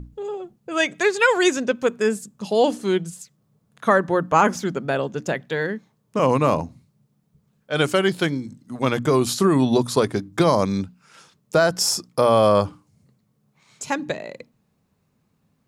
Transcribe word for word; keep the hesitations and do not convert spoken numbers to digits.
Like, there's no reason to put this Whole Foods cardboard box through the metal detector. No, no. And if anything, when it goes through, looks like a gun, that's uh, tempeh.